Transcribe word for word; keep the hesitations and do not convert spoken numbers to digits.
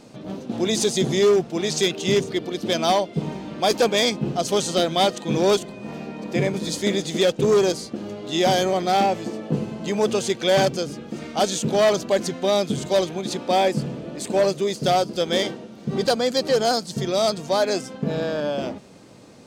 Polícia Civil, Polícia Científica e Polícia Penal, mas também as Forças Armadas conosco. Teremos desfiles de viaturas, de aeronaves, de motocicletas, as escolas participando, escolas municipais, escolas do estado também. E também veteranos desfilando, várias... É,